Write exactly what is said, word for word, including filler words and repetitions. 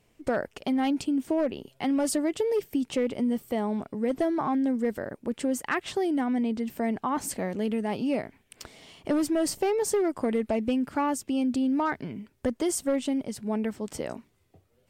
Burke in nineteen forty and was originally featured in the film Rhythm on the River, which was actually nominated for an Oscar later that year. It was most famously recorded by Bing Crosby and Dean Martin, but this version is wonderful too.